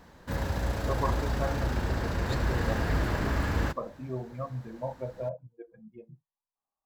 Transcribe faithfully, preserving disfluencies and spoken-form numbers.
Pasó por tres años de vicepresidente de la Unión, del partido Unión Demócrata Independiente.